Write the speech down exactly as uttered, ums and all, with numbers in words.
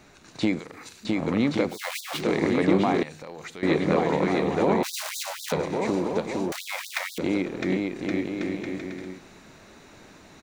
Тигр. Тигр. Не так, что понимание того, что есть добро, есть добро, чудо, и, и, и, и